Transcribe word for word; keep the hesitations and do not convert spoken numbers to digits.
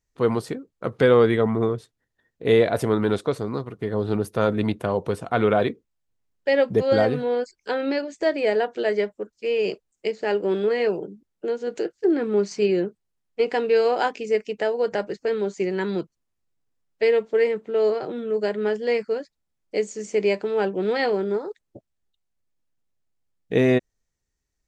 podemos ir, ah, pero digamos, eh, hacemos menos cosas, ¿no? Porque digamos uno está limitado pues al horario Pero de playa. podemos, a mí me gustaría la playa porque es algo nuevo. Nosotros pues, no hemos ido. En cambio, aquí cerquita a Bogotá, pues podemos ir en la moto. Pero, por ejemplo, a un lugar más lejos, eso sería como algo nuevo, ¿no?